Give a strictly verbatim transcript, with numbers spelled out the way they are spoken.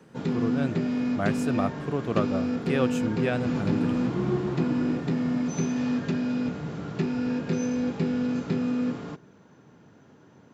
앞으로는 말씀 앞으로 돌아가 깨어 준비하는 반응들이다.